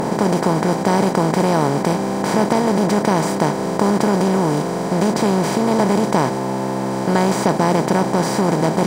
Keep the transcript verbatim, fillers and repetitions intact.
di complottare con Creonte, fratello di Giocasta, contro di lui, dice infine la verità. Ma essa pare troppo assurda per